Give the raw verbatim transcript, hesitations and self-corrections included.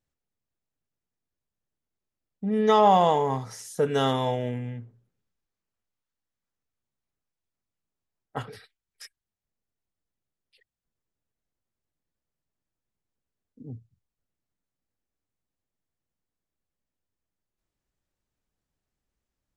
Nossa, não.